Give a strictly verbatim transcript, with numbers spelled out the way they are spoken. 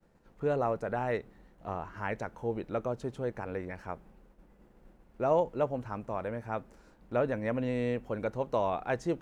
เพื่อเราจะได้หายจากโควิดแล้วก็ช่วยๆกันอะไรอย่างเงี้ยครับแล้วแล้วผมถามต่อได้ไหมครับแล้วอย่างนี้มันมีผลกระทบต่ออาชีพ